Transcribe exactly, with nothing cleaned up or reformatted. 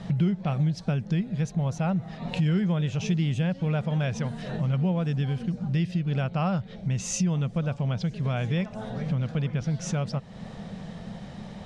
deux par municipalité responsables, qui, eux, vont aller chercher des gens pour la formation. On a beau avoir des défibrillateurs, mais si on n'a pas de la formation qui va avec, puis on n'a pas des personnes qui savent ça.